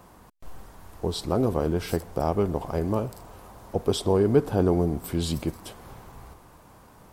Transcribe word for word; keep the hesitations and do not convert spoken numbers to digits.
Aus Langeweile checkt Bärbel noch einmal, ob es neue Mitteilungen für sie gibt.